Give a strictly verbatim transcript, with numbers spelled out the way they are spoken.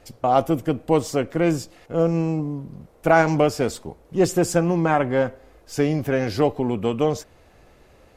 atât cât poți să crezi în Traian Băsescu. Este să nu meargă să intre în jocul lui Dodon.